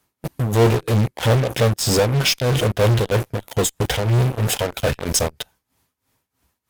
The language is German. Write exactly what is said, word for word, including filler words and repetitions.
wurde im Heimatland zusammengestellt und dann direkt nach Großbritannien und Frankreich entsandt.